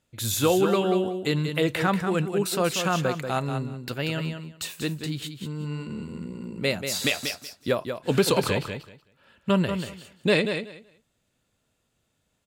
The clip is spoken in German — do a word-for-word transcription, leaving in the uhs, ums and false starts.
Solo in El Campo in Oxford-Scharmbeck an dreiundzwanzigsten März. März. Ja. Und bist du auch recht? Noch nicht. Nee. nee.